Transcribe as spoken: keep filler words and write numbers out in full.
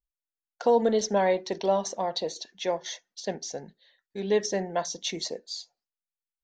Coleman is married to glass artist Josh Simpson, who lives in Massachusetts.